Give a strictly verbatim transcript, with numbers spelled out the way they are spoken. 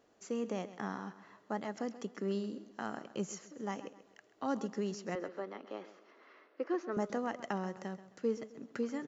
say that uh, whatever degree uh, is like all degree is relevant, I guess, because no matter what uh, the prison prison